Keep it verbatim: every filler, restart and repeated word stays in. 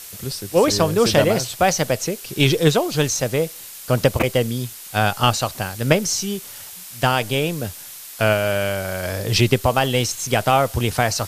En plus, c'est, oui, oui, ils sont venus au chalet, dommage. Super sympathique. Et eux autres, je le savais qu'on était pour être amis euh, en sortant. Même si, dans la game, euh, j'ai été pas mal l'instigateur pour les faire sortir.